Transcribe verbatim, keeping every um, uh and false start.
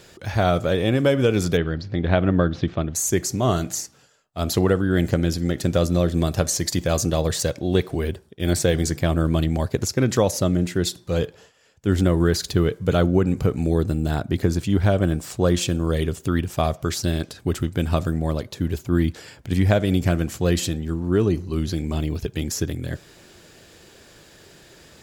have, a, and maybe that is a Dave Ramsey thing, to have an emergency fund of six months. Um, so whatever your income is, if you make ten thousand dollars a month, have sixty thousand dollars set liquid in a savings account or a money market. That's going to draw some interest, but there's no risk to it. But I wouldn't put more than that, because if you have an inflation rate of three to five percent, which we've been hovering more like two to three, but if you have any kind of inflation, you're really losing money with it being sitting there.